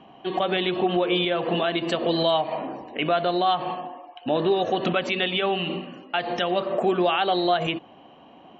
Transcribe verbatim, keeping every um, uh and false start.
من قبلكم وإياكم أن اتقوا الله. عباد الله، موضوع خطبتنا اليوم التوكل على الله.